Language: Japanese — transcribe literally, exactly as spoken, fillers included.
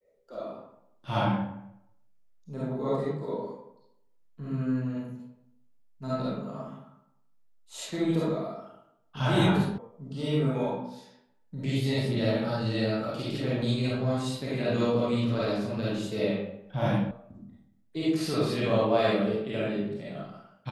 はい。で、僕は結構、うーん、なんだろうな。仕組みとか、はいはい。ゲーム、ゲームもビジネスみたいな感じで、なんか結局は人間本質的なドーパミンとかで遊んだりして、はい。X をすれば Y は得られるみたいな。